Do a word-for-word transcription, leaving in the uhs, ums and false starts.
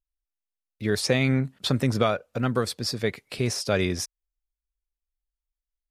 You're saying some things about a number of specific case studies.